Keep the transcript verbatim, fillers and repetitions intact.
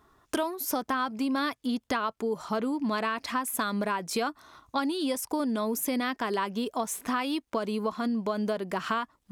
सत्रौँ शताब्दीमा यी टापुहरू मराठा साम्राज्य अनि यसको नौसेनाका लागि अस्थायी परिवहन बन्दरगाह